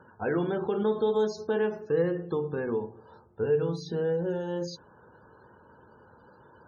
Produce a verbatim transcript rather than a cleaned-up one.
A lo mejor no todo es perfecto, pero, pero sé.